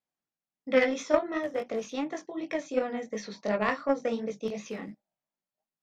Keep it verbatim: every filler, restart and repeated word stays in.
Realizó más de trescientas publicaciones de sus trabajos de investigación.